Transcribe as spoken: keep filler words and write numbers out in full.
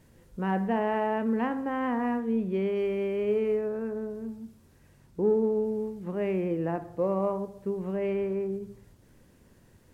Madame la mariée, ouvrez la porte, ouvrez.